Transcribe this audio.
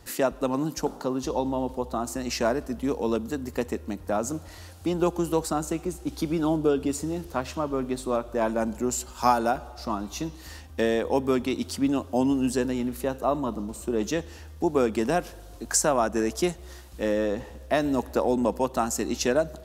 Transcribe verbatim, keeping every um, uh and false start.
Fiyatlamanın çok kalıcı olmama potansiyeline işaret ediyor olabilir. Dikkat etmek lazım. bin dokuz yüz doksan sekiz iki bin on bölgesini taşma bölgesi olarak değerlendiriyoruz hala şu an için. Ee, o bölge iki bin onun üzerine yeni bir fiyat almadığımız sürece bu bölgeler kısa vadedeki e, en nokta olma potansiyeli içeren